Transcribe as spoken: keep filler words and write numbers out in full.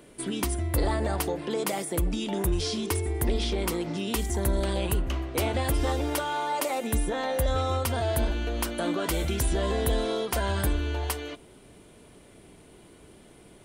Sweet, Lana for play dice and deal with me shit. Patient a gift online. Yeah, that's thank God that it's all over. Thank God that it's all over.